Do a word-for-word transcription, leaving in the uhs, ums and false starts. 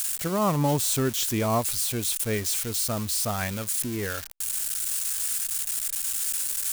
Geronimo searched the officer's face for some sign of fear.